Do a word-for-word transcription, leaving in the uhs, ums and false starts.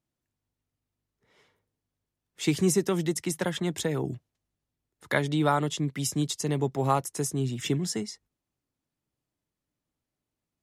Všichni si to vždycky strašně přejou. V každý vánoční písničce nebo pohádce sněží. Všiml jsi?